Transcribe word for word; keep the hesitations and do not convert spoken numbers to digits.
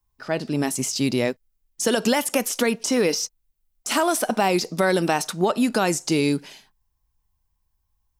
incredibly messy studio. So look, let's get straight to it. Tell us about Verlinvest, what you guys do.